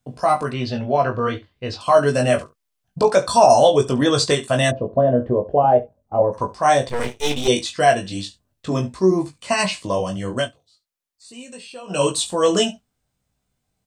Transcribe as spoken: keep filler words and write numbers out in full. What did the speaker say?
properties in Waterbury is harder than ever. Book a call with the Real Estate Financial Planner to apply our proprietary eighty-eight strategies to improve cash flow on your rentals. See the show notes for a link